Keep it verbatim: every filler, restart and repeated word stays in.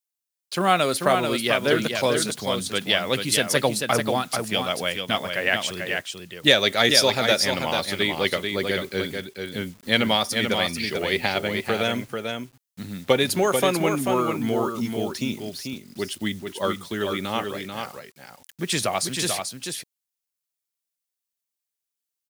Toronto is Toronto probably, is yeah, probably, they're the yeah, closest, they're the closest ones, but yeah, like but you said, yeah, it's like, like a, said, I, I want to feel that way, feel not like I actually, like I actually do. Yeah, like I yeah, still like have that animosity, have that animosity, like a, like, like a, a, a, an animosity that I enjoy having for them, for them. Mm-hmm. But it's more but fun it's more when fun we're when more equal, more teams, equal teams, which we which are clearly are not clearly right not now. right now. Which is awesome. Which is awesome. Just